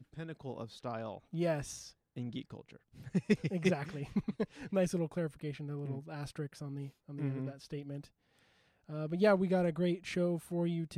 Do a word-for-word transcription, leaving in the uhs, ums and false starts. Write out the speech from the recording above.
pinnacle of style. Yes. In geek culture. Exactly. Nice little clarification, a little mm. asterisk on the on the mm-hmm. end of that statement. Uh, but yeah, we got a great show for you today.